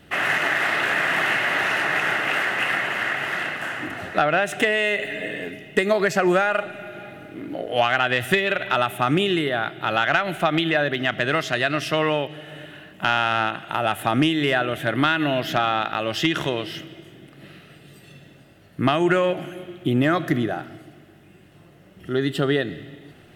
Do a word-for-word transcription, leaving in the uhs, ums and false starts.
La verdad es que tengo que saludar o agradecer a la familia, a la gran familia de Peñapedrosa, ya no solo a, a la familia, a los hermanos, a, a los hijos, Mauro y Neócrida. Lo he dicho bien.